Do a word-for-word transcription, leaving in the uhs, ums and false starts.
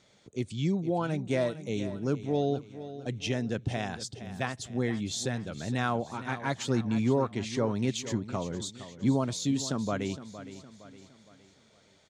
If you want to get a liberal agenda passed, that's where you send them. And now, actually, New York is showing its true colors. You want to sue somebody,